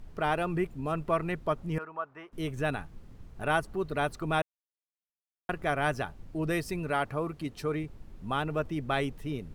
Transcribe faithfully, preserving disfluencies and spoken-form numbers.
प्रारम्भिक मनपर्ने पत्नीहरूमध्ये एकजना राजपूत राजकुमारका राजा उदय सिंह राठौरकी छोरी मानवती बाई थिइन्।